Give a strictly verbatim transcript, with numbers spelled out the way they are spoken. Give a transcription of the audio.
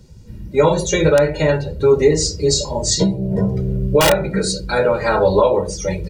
The only string that I can't do this is on C. Why? Because I don't have a lower string.